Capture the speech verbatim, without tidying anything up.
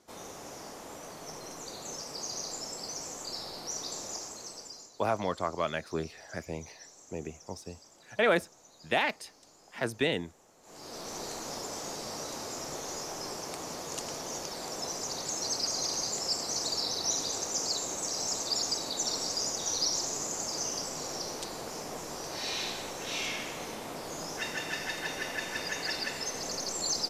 We'll have more to talk about next week, I think. Maybe. We'll see. Anyways, that has been